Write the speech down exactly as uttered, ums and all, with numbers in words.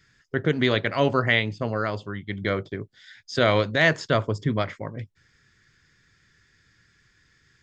There couldn't be like an overhang somewhere else where you could go to. So that stuff was too much for me.